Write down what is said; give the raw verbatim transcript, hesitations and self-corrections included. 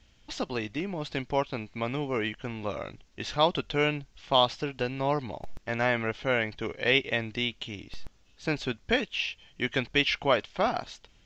Possibly the most important maneuver you can learn is how to turn faster than normal, and I am referring to A and D keys. Since with pitch you can pitch quite fast,